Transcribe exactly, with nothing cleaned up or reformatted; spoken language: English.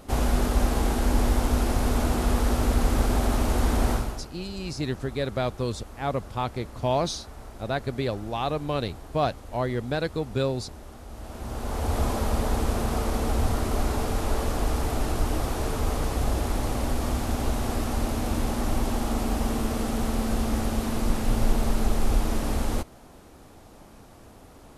It's easy to forget about those out-of-pocket costs. Now, that could be a lot of money, but are your medical bills